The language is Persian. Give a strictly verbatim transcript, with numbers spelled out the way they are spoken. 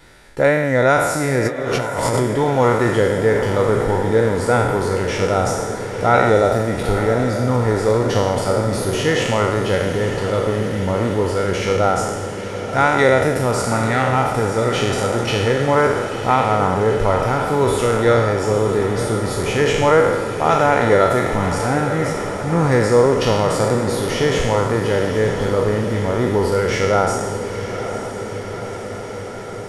در این ایالت سی هزار و چهارصد و دو مورد جدید ابتلا به کووید نوزده گزارش شده است. در ایالت ویکتوریا نیز نه هزار و چهارصد و بیست و شش مورد جدید ابتلا به این بیماری گزارش شده است. در ایالت تاسمانیا هفت هزار و ششصد و چهل مورد، در قلمرو پایتخت استرالیا هزار و دویست و بیست و شش مورد و در ایالت کوینزلند نیز نه هزار و چهارصد و بیست و شش مورد جدید ابتلا به این بیماری گزارش شده است.